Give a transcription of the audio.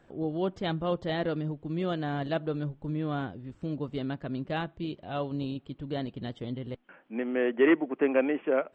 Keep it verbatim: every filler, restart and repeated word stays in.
wowote ambao tayari wamehukumiwa na labda wamehukumiwa vifungo vya miaka mingapi au ni kitu gani kinachoendelea? Nimejaribu kutenganisha